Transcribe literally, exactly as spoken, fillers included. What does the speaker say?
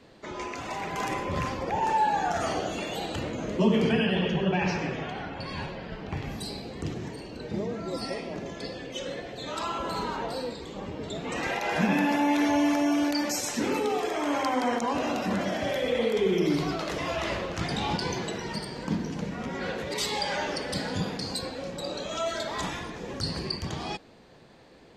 Logan Benedict for the basket.